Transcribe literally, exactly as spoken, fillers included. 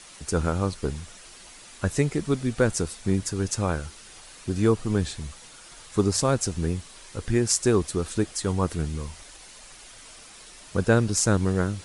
to her husband, "I think it would be better for me to retire, with your permission, for the sight of me appears still to afflict your mother-in-law." Madame de Saint-Méran